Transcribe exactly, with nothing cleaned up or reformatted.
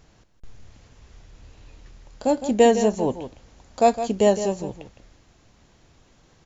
как тебя зовут как тебя зовут